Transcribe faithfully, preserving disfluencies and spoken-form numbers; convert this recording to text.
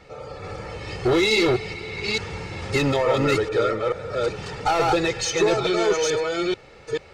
We in North America have been extraordinarily